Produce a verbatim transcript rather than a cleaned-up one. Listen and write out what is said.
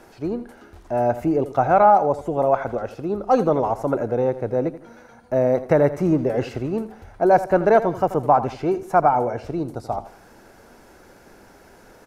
وعشرين، في القاهرة والصغرى واحد وعشرين، أيضا العاصمة الإدارية كذلك ثلاثين عشرين، الإسكندرية تنخفض بعض الشيء سبعة وعشرين تسعة.